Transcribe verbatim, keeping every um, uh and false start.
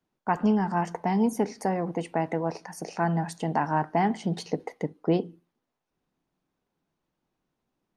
Гаднын агаарт байнгын солилцоо явагдаж байдаг бол тасалгааны орчинд агаар байнга шинжлэгддэггүй.